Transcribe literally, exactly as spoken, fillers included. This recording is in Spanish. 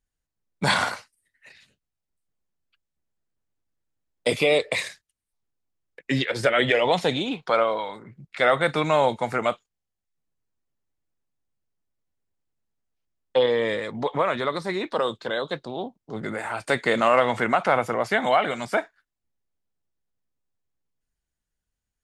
Es que yo, o sea, yo lo conseguí, pero creo que tú no confirmaste. Eh, bu- bueno, yo lo conseguí, pero creo que tú porque dejaste que no lo confirmaste la reservación o algo, no sé.